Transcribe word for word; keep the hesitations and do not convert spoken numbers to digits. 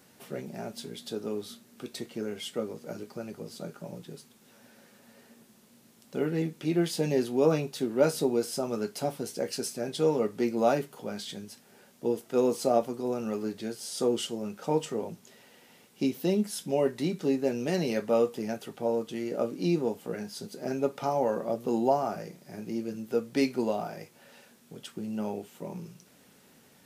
offering answers to those particular struggles as a clinical psychologist. Thirdly, Peterson is willing to wrestle with some of the toughest existential or big life questions, both philosophical and religious, social and cultural. He thinks more deeply than many about the anthropology of evil, for instance, and the power of the lie, and even the big lie, which we know from